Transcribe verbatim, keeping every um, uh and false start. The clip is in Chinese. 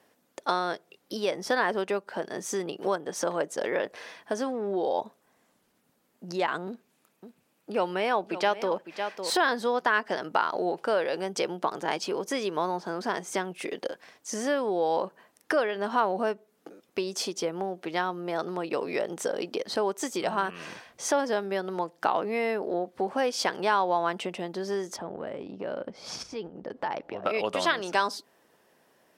呃，衍生来说就可能是你问的社会责任。可是我阳有没有比较多？比较多。虽然说大家可能把我个人跟节目绑在一起，我自己某种程度上也是这样觉得。只是我个人的话，我会比起节目比较没有那么有原则一点，所以我自己的话，社会责任没有那么高，因为我不会想要完完全全就是成为一个性的代表，因为就像你刚刚